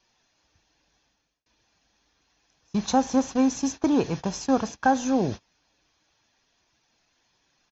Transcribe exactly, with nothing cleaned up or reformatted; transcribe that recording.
Сейчас я своей сестре это все расскажу.